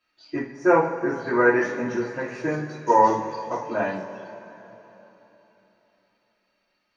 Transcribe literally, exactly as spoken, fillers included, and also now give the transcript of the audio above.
itself is divided into sections called uplands.